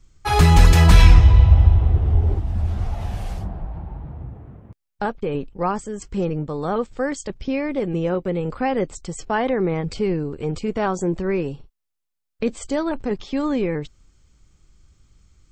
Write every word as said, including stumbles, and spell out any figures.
Update: Ross's painting below first appeared in the opening credits to Spider-Man two in two thousand three. It's still a peculiar